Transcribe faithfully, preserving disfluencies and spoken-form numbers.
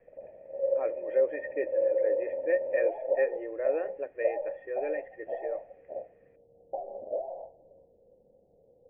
Als museus inscrits en el registre els és lliurada l'acreditació de la inscripció.